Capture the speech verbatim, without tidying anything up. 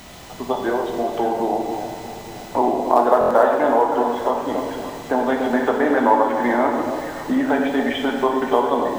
Graças a Deus, com todo a gravidade menor de todos os pacientes. Temos a incidência bem menor nas crianças e isso a gente tem visto nesse hospital também.